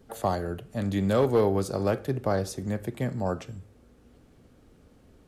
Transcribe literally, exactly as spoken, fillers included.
backfired and De Novo was elected by a significant margin.